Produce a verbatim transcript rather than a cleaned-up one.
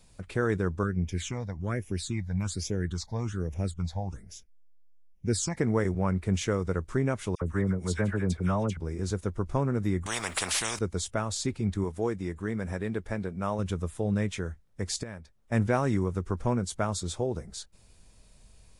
carry their burden to show that wife received the necessary disclosure of husband's holdings. The second way one can show that a prenuptial agreement was entered into knowledgeably is if the proponent of the agreement can show that the spouse seeking to avoid the agreement had independent knowledge of the full nature, extent, and value of the proponent spouse's holdings.